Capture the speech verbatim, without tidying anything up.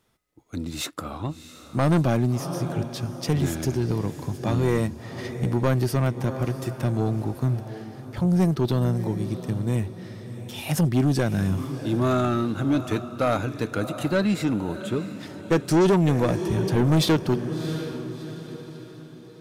웬일이실까? 많은 바이올리니스트들이 그렇죠. 첼리스트들도 네. 그렇고 바흐의 이 무반주 소나타 파르티타 모음곡은 평생 도전하는 곡이기 때문에 계속 미루잖아요. 이만하면 됐다 할 때까지 기다리시는 거겠죠? 그러니까 두 종류인 것 같아요. 젊은 시절 도,